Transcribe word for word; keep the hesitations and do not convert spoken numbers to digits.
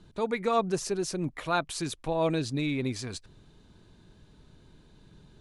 Toby Gob, the citizen, claps his paw on his knee and he says,